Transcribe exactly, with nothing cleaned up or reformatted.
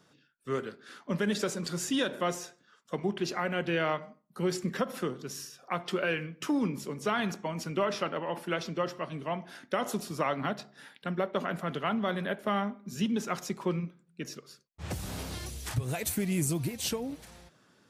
würde. Und wenn dich das interessiert, was vermutlich einer der größten Köpfe des aktuellen Tuns und Seins bei uns in Deutschland, aber auch vielleicht im deutschsprachigen Raum dazu zu sagen hat, dann bleibt doch einfach dran, weil in etwa sieben bis acht Sekunden geht's los. Bereit für die So geht's Show?